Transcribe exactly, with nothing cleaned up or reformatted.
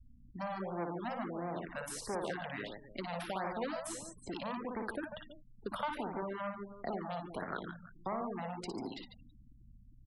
Now we will never leave the school hundred, and in five minutes, the egg will be cooked, the coffee boiled, and the meat done, all ready to eat.